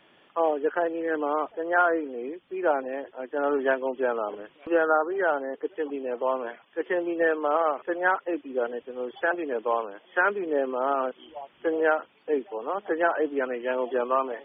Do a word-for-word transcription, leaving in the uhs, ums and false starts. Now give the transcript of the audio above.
ဟုတ်ရခိုင်ပြည်နယ်မှာတညအိမ်နေပြီးတာနဲ့ကျွန်တော်တို့ရန်ကုန်ပြန်လာမယ်ပြန်လာပြီးတာနဲ့ကချင်ပြည်နယ်သွားမယ်ကချင်ပြည်နယ်မှာတညအိမ်ပြီးတာနဲ့ကျွန်တော်ရှမ်းပြည်နယ်သွားမယ်ရှမ်းပြည်နယ်မှာတညအိမ်ပေါ့နော်တညအိမ်ပြီးတာနဲ့ရန်ကုန်ပြန်သွားမယ်